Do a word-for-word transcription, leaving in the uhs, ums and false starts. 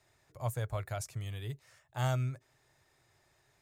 Off Air podcast community. Um,